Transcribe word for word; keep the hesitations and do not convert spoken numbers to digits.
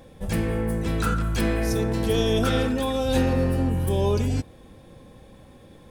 Sé que no